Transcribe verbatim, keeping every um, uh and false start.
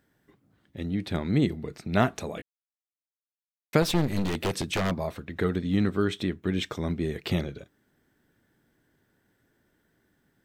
And you tell me what's not to like. A professor in India gets a job offer to go to the University of British Columbia, Canada.